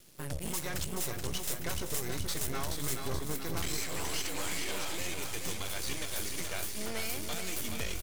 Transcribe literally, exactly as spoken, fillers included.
Μου Γιάννης Πλούκαρδος και κάθε πρωί ξυπνάω με Γιώργο και Μαρία. Το μαγαζί με καλλιτικά. Πάνε γυναίκες.